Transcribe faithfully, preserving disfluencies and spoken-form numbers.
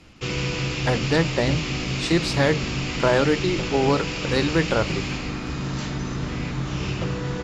At that time, ships had priority over railway traffic.